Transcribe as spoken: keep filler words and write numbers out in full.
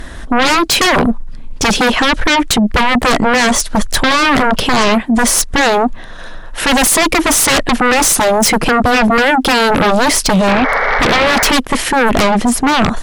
Where to? Did he help her to build that nest with toil and care this spring, for the sake of a set of nestlings who can be of no gain or use to him, but only take the food out of his mouth?